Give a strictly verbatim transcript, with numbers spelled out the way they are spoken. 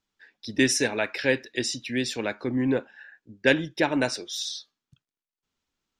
qui dessert la Crète est situé sur la commune d'Halikarnassos.